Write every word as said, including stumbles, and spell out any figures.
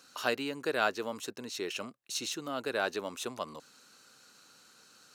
ഹരിയങ്ക രാജവംശത്തിനുശേഷം ശിശുനാഗ രാജവംശം വന്നു.